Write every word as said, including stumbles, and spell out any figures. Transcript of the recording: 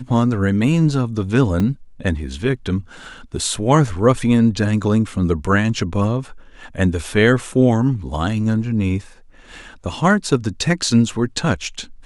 upon the remains of the villain and his victim, the swarth ruffian dangling from the branch above, and the fair form lying underneath, the hearts of the Texans were touched,